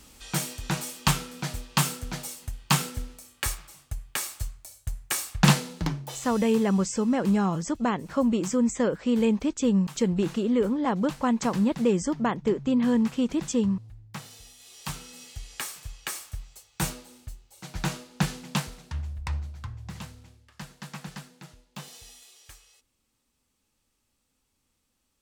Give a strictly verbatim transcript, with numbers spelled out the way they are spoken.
Sau đây là một số mẹo nhỏ giúp bạn không bị run sợ khi lên thuyết trình. Chuẩn bị kỹ lưỡng là bước quan trọng nhất để giúp bạn tự tin hơn khi thuyết trình.